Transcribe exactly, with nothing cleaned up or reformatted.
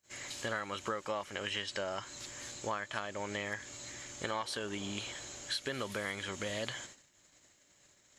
that arm was broke off and it was just uh, wire tied on there. And also the spindle bearings were bad.